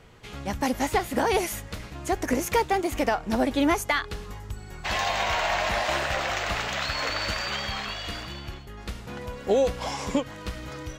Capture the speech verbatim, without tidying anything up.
やっぱりパスはすごいです。ちょっと苦しかったんですけど登り切りました。お